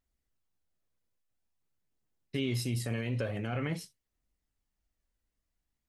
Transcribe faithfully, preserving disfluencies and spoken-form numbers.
Sí, sí, son eventos enormes.